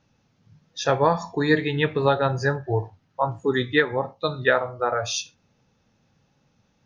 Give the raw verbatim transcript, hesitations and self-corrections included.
Ҫапах ку йӗркене пысакансем пур, ӑнфурике вӑрттӑн ярӑнтараҫҫӗ.